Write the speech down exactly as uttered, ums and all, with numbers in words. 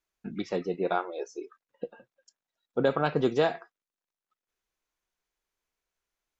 Bisa jadi rame sih. Udah pernah ke Jogja?